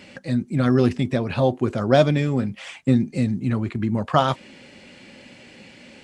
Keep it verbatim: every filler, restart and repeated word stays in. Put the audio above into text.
And, you know, I really think that would help with our revenue and, and, and, you know, we can be more profitable.